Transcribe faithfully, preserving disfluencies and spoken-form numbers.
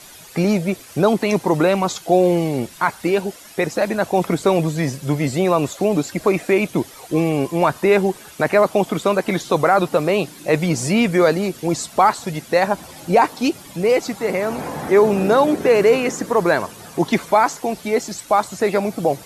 Clive, não tenho problemas com aterro. Percebe na construção do, do vizinho lá nos fundos que foi feito um, um aterro. Naquela construção daquele sobrado também é visível ali um espaço de terra. E aqui, nesse terreno, eu não terei esse problema, o que faz com que esse espaço seja muito bom.